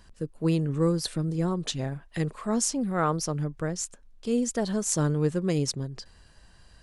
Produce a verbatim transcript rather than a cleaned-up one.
The queen rose from the armchair and, crossing her arms on her breast, gazed at her son with amazement.